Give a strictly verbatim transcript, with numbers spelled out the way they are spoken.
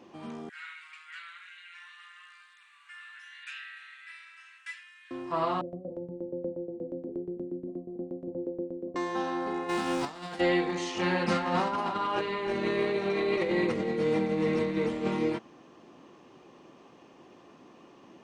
Hare Krishna,